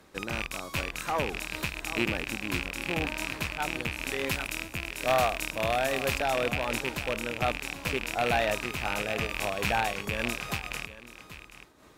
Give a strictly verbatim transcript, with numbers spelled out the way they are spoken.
เดินหน้าต่อไปเข้าปีใหม่ที่ดีครับถูกครับเดย์ครับก็ขอให้พระเจ้าอวยพรทุกคนนะครับคิดอะไรอธิษฐานอะไรก็ขอให้ได้งั้น